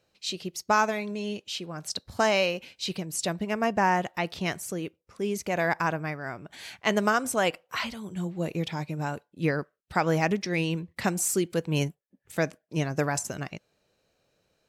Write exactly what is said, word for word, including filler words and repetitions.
She keeps bothering me. She wants to play. She comes jumping on my bed. I can't sleep. Please get her out of my room. And the mom's like, I don't know what you're talking about. You're probably had a dream. Come sleep with me for, you know, the rest of the night.